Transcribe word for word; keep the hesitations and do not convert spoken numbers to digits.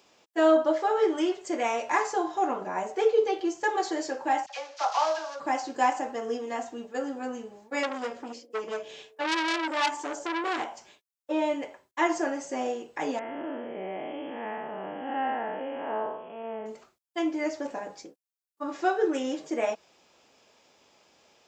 So before we leave today, also, hold on guys, thank you, thank you so much for this request and for all the requests you guys have been leaving us. We really, really, really appreciate it. And we love you guys so, so much. And I just want to say, uh, yeah, and couldn't do this without you. But before we leave today,